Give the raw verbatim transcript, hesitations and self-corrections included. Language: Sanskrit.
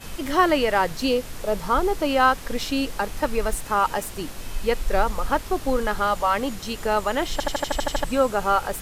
मेघालयराज्ये प्रधानतया कृषि अर्थव्यवस्था अस्ति, यत्र महत्त्वपूर्णः वाणिज्यिक वनशास्त्रोद्योगः अस्ति।